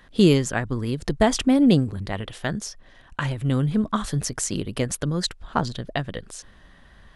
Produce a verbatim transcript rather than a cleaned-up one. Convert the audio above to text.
He is, I believe, the best man in England at a defence. I have known him often succeed against the most positive evidence.